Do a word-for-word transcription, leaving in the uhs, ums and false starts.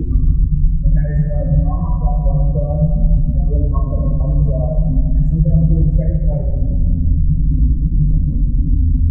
Okay, so I've marked up one side, now we're going to mark up the other side, and sometimes doing the same places.